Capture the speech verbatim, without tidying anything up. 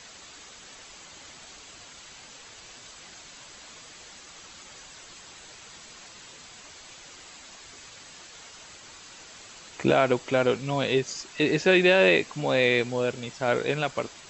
Claro, claro, no, es e- esa idea de como de modernizar en la parte